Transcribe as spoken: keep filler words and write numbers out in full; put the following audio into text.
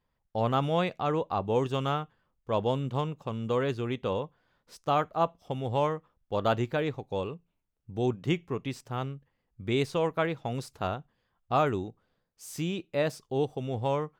অনাময় আৰু আৱৰ্জনা প্ৰবন্ধন খণ্ডৰে জড়িত ষ্টাৰ্টআপসমূহৰ পদাধিকাৰীসকল, বৌদ্ধিক প্ৰতিষ্ঠান, বেচৰকাৰী সংস্থা আৰু চি এছ অ'সমূহৰ